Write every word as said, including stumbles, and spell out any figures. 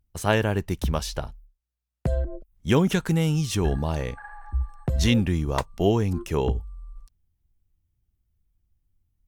支えられてきました。よんひゃくねん以上前、人類は望遠鏡